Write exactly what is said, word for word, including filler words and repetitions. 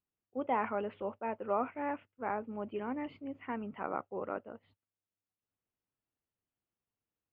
او در حال صحبت راه رفت و از مدیرانش نیز همین توقع را داشت.